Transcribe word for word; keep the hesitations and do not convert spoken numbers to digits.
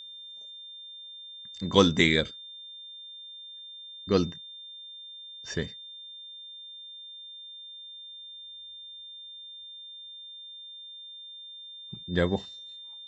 Gold Digger. Gold. Sí. Ya, pues.